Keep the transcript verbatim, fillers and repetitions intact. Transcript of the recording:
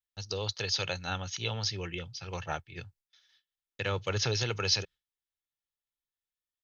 unas dos, tres horas nada más íbamos y volvíamos, algo rápido. Pero por eso a veces los profesores